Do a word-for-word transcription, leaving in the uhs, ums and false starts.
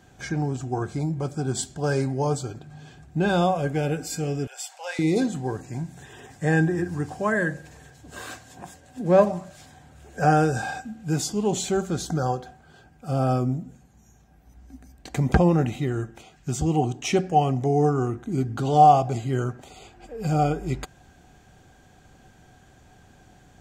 was working, but the display wasn't. Now I've got it so the display is working, and it required, well, uh, this little surface mount um, component here, this little chip on board or glob here, uh, it